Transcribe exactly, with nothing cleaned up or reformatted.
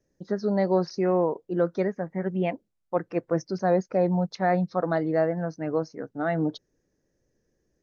Dices un negocio y lo quieres hacer bien, porque pues tú sabes que hay mucha informalidad en los negocios, ¿no? Hay mucha